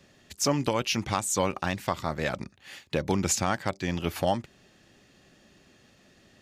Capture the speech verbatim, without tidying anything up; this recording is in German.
zum deutschen Pass soll einfacher werden. Der Bundestag hat den Reform